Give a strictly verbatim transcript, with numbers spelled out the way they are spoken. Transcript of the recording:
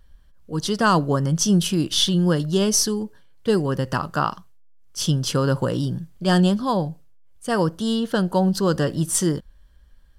我知道我能进去是因为耶稣对我的祷告请求的回应。两年后，在我第一份工作的一次